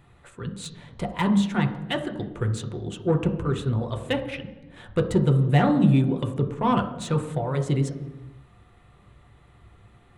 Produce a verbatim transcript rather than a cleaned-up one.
reference to abstract ethical principles or to personal affection, but to the value of the product so far as it is